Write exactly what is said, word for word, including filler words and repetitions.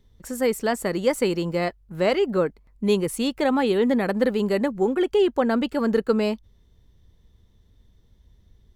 எக்சர்சைஸ்லாம் சரியா செய்றீங்க, very good. நீங்க சீக்கிரமா எழுந்து நடந்துருவீங்கன்னு உங்களுக்கே இப்போ நம்பிக்கை வந்திருக்குமே.